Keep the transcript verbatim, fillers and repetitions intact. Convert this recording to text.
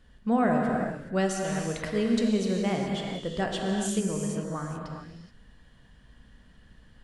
Moreover, Wessner would cling to his revenge at the Dutchman's singleness of mind.